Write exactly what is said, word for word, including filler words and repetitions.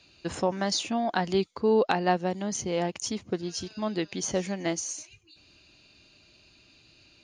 De formation à l'école à Lavanosse, est actif politiquement depuis sa jeunesse.